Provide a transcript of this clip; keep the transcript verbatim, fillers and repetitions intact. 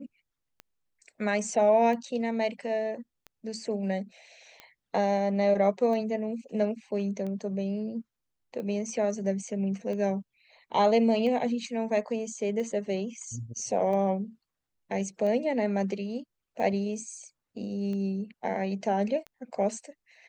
mas só aqui na América do Sul, né? Ah, na Europa eu ainda não, não fui, então tô bem, tô bem ansiosa, deve ser muito legal. A Alemanha a gente não vai conhecer dessa vez, só a Espanha, né? Madrid, Paris e a Itália, a costa.